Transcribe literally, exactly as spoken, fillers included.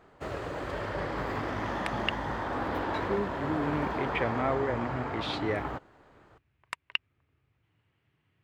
Kuw no atwa maawura no ho ahyia.